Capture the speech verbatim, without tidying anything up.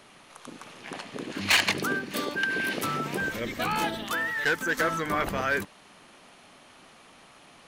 Kannst du dich ganz normal verhalten.